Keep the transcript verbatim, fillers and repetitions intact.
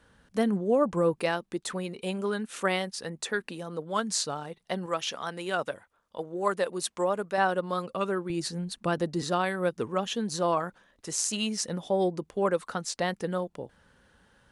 Then war broke out between England, France, and Turkey on the one side and Russia on the other, a war that was brought about, among other reasons, by the desire of the Russian Tsar to seize and hold the port of Constantinople.